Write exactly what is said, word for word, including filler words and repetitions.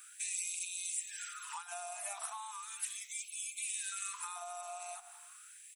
ولا يخاف